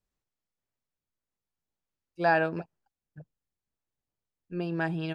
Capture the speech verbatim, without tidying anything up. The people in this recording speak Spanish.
Claro, me, me imagino.